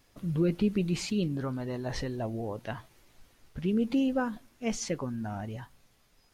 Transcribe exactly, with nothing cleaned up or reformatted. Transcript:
Due tipi di sindrome della sella vuota: primitiva e secondaria.